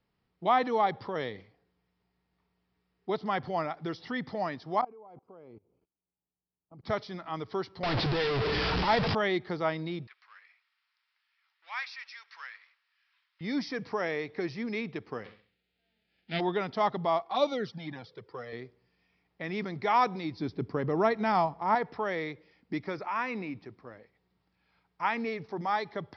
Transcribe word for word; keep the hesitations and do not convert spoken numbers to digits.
Why do I pray? What's my point? There's three points. Why do I pray? I'm touching on the first point today. I pray because I need to pray. Why should you pray? You should pray because you need to pray. Now we're going to talk about others need us to pray, and even God needs us to pray. But right now, I pray because I need to pray. I need for my